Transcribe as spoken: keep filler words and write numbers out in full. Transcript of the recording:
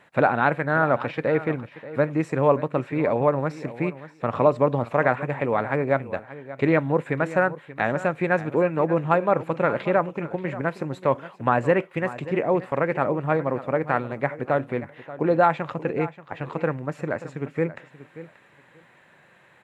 فلا انا عارف ان انا لو خشيت اي فيلم فان ديسل هو البطل فيه او هو الممثل فيه، فانا خلاص برضه هتفرج على حاجه حلوه، على حاجه جامده. كيليان مورفي مثلا، يعني مثلا في ناس بتقول ان اوبنهايمر الفتره الاخيره ممكن يكون مش بنفس المستوى، ومع ذلك في ناس كتير قوي اتفرجت على اوبنهايمر واتفرجت على النجاح بتاع الفيلم. كل ده عشان خاطر ايه؟ عشان خاطر الممثل الاساسي في الفيلم